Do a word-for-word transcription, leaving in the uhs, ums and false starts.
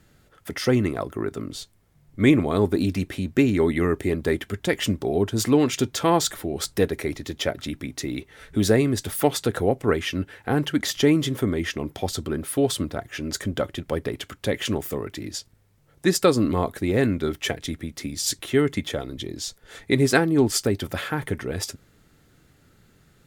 for training algorithms. Meanwhile, the E D P B, or European Data Protection Board, has launched a task force dedicated to ChatGPT, whose aim is to foster cooperation and to exchange information on possible enforcement actions conducted by data protection authorities. This doesn't mark the end of ChatGPT's security challenges. In his annual State of the Hack address,